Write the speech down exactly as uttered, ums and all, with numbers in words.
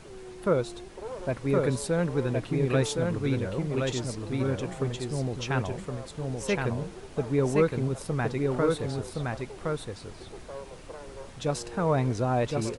First, that we are concerned with an accumulation of libido, which is diverted from its normal channel. Second, that we are working with somatic processes. Just how anxiety